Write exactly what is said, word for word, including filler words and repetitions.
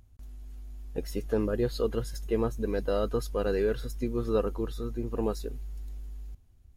Existen varios otros esquemas de metadatos para diversos tipos de recursos de información.